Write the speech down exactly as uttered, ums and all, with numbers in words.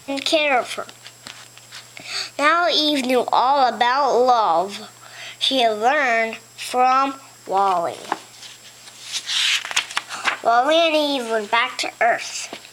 and care for. Now Eve knew all about love. She had learned from Wall-E. Wall-E and Eve went back to Earth.